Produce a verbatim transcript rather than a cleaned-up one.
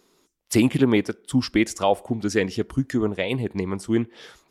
zehn Kilometer zu spät drauf kommt, dass ich eigentlich eine Brücke über den Rhein hätte nehmen sollen.